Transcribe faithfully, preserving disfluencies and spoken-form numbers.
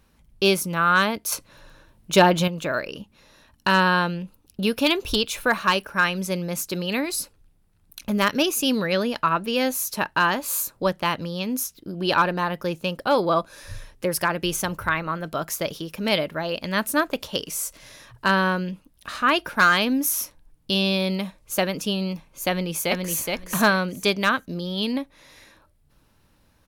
is not judge and jury. Um, you can impeach for high crimes and misdemeanors. And that may seem really obvious to us what that means. We automatically think, oh, well, there's got to be some crime on the books that he committed, right? And that's not the case. Um, high crimes in seventeen seventy-six um, did not mean